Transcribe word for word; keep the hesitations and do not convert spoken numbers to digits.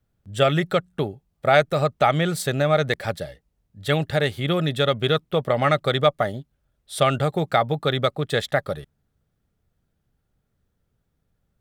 ଜଲ୍ଲିକଟ୍ଟୁ ପ୍ରାୟତଃ ତାମିଲ୍ ସିନେମାରେ ଦେଖାଯାଏ, ଯେଉଁଠାରେ ହିରୋ ନିଜର ବୀରତ୍ୱ ପ୍ରମାଣ କରିବା ପାଇଁ ଷଣ୍ଢକୁ କାବୁ କରିବାକୁ ଚେଷ୍ଟା କରେ ।